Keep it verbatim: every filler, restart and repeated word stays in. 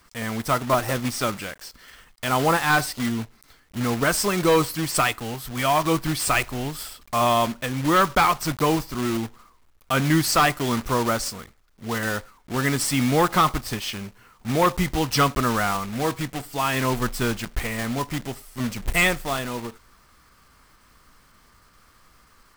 and we talk about heavy subjects. And I want to ask you, you know, wrestling goes through cycles. We all go through cycles, um, and we're about to go through a new cycle in pro wrestling where we're going to see more competition, more people jumping around, more people flying over to Japan, more people from Japan flying over.